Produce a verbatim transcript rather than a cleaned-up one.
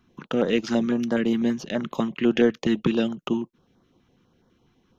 The examined the remains and concluded they belonged to